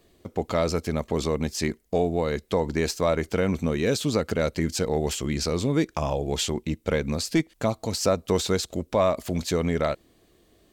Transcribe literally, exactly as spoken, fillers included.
pokazati na pozornici ovo je to gdje stvari trenutno jesu za kreativce, ovo su izazovi, a ovo su i prednosti. Kako sad to sve skupa funkcionira?